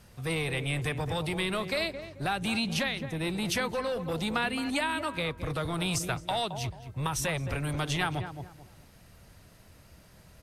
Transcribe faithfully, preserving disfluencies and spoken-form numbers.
Avere niente po' di meno che la dirigente del Liceo Colombo di Marigliano, che è protagonista oggi, ma sempre, noi immaginiamo